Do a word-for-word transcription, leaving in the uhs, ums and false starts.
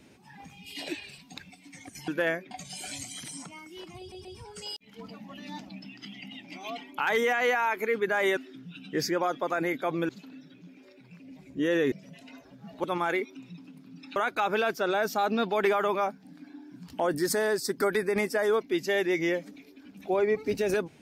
चलते हैं। आइए आइए, आखिरी विदाई है, इसके बाद पता नहीं कब मिल। ये वो तुम्हारी पूरा काफिला चल रहा है, साथ में बॉडीगार्ड होगा और जिसे सिक्योरिटी देनी चाहिए वो पीछे। देखिए कोई भी पीछे से